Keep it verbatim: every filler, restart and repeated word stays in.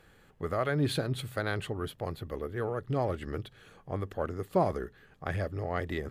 without any sense of financial responsibility or acknowledgement on the part of the father. I have no idea.